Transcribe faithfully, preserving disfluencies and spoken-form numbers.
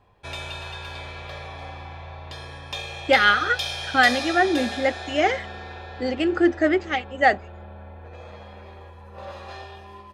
क्या? खाने के बाद मीठी लगती है, लेकिन खुद कभी खाई नहीं जाती।